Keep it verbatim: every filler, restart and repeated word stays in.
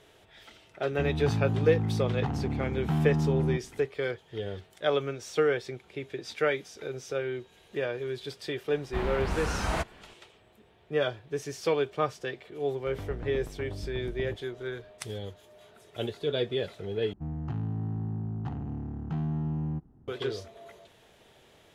and then it just had lips on it to kind of fit all these thicker yeah. elements through it and keep it straight. And so yeah, it was just too flimsy. Whereas this, yeah, this is solid plastic all the way from here through to the edge of the yeah, and it's still A B S. I mean, they but just